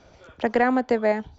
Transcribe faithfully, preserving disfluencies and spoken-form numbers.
программа тв